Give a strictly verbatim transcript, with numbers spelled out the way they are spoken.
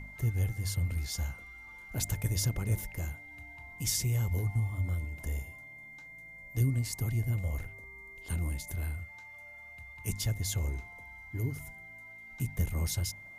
de verde sonrisa hasta que desaparezca y sea abono amante de una historia de amor, la nuestra, hecha de sol, luz y de rosas.